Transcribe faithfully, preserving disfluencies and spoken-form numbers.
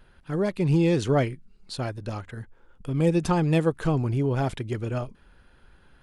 "I reckon he is right," sighed the doctor, "but may the time never come when he will have to give it up."